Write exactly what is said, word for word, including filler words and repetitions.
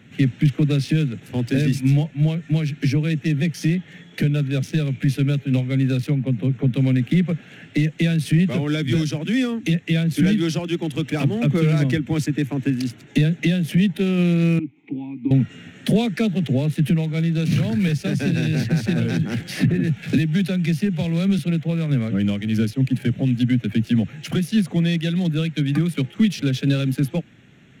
qui est plus qu'audacieuse. Fantaisiste. Euh, moi, moi, moi, j'aurais été vexé qu'un adversaire puisse mettre une organisation contre, contre mon équipe. Et, et ensuite... Bah on l'a vu ben, aujourd'hui. Hein. Et, et ensuite, tu l'as vu aujourd'hui contre Clermont, que, à quel point c'était fantaisiste. Et, et ensuite... Euh, donc, trois quatre trois, c'est une organisation, mais ça, c'est, c'est, c'est, c'est les buts encaissés par l'O M sur les trois derniers matchs. Ouais, une organisation qui te fait prendre dix buts, effectivement. Je précise qu'on est également en direct vidéo sur Twitch, la chaîne R M C Sport.